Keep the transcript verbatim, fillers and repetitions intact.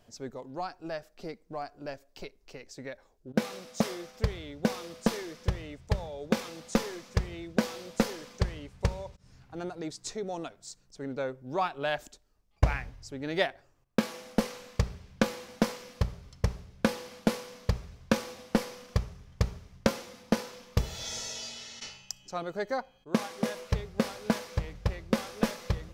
So we've got right, left, kick, right, left, kick, kick. So you get one, two, three, one, two, three, four, one, two, three, one, two, three, four. And then that leaves two more notes. So we're going to do right, left, bang. So we're going to get. Time a bit quicker. Right, left, kick, right, left, kick, kick, right, left, kick.